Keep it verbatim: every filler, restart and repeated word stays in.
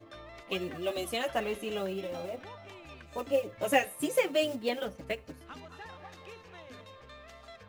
que lo mencionas, tal vez sí lo iré a ver. Porque, o sea, sí se ven bien los efectos.